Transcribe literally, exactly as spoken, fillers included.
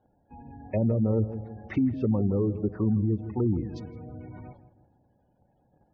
and on earth peace among those with whom he is pleased.